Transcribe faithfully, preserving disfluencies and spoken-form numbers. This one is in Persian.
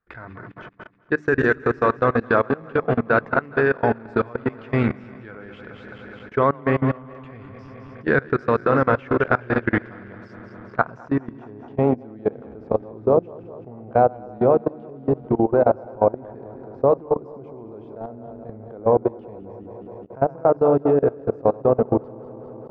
کمبریج. یه سری اقتصاددان جوان که عمدتاً به آموزه‌های کینز گرایش داشتند. جان مینارد کینز یه اقتصاددان مشهور اهل بریتانیا است. تأثیری که کینز روی اقتصاد گذاشت اونقدر زیاده که یه دوره از تاریخ اقتصاد رو اسمش رو گذاشتن انقلاب کینزی. از قضای اقتصاددان